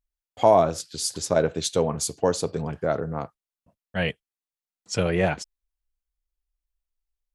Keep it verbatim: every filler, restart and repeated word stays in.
pause, just decide if they still want to support something like that or not. Right. So yeah.